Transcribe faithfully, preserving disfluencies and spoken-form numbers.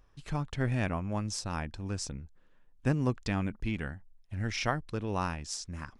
She cocked her head on one side to listen, then looked down at Peter, and her sharp little eyes snapped.